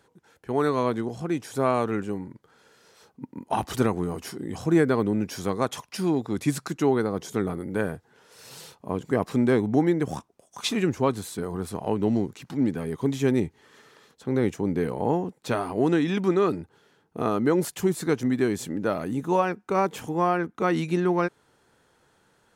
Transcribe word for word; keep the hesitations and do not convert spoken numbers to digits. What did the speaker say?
병원에 가가지고 허리 주사를 좀 아프더라고요. 주, 허리에다가 놓는 주사가 척추 그 디스크 쪽에다가 주사를 놨는데 어, 꽤 아픈데 몸이 확, 확실히 좀 좋아졌어요. 그래서 어, 너무 기쁩니다. 예, 컨디션이 상당히 좋은데요. 자, 오늘 일 부는 어, 명수 초이스가 준비되어 있습니다. 이거 할까 저거 할까 이기려고 할